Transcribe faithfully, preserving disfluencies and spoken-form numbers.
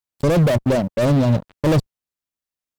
ثلاث افلام فاهم يعني خلص